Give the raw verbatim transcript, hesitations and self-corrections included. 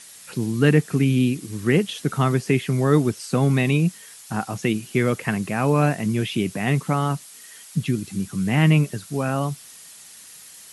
politically rich the conversation were with so many. Uh, I'll say Hiro Kanagawa and Yoshie Bancroft, Julie Tomiko Manning as well.